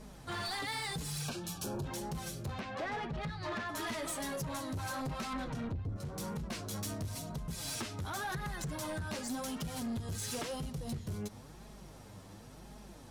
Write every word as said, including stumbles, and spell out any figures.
Gotta count my blessings one by one. All the highs, no lows, no we can't escape it.